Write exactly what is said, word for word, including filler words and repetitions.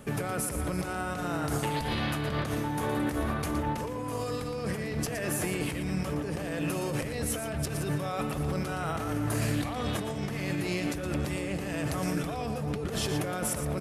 का सपना ओ लोहे जैसी हिम्मत है, लोहे सा जज्बा अपना, आंखों में लिए चलते हैं हम लौह पुरुष का सपना।